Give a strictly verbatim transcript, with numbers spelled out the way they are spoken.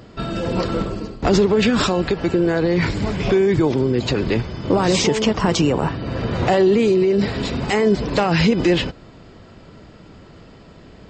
Azərbaycan xalqı bu günləri böyük oğlunu itirdi. Lalə Şövkət Hacıyeva. əlli ilin ən dahi bir